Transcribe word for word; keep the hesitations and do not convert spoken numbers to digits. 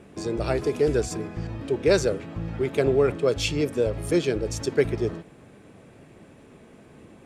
In the high-tech industry, together we can work to achieve the vision that's depicted